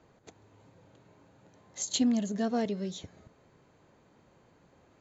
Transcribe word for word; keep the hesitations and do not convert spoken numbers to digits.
с чем не разговаривай